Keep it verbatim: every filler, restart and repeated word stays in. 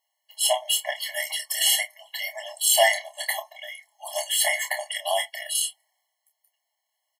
Some speculated this signalled the imminent sale of the company, although Safeco denied this.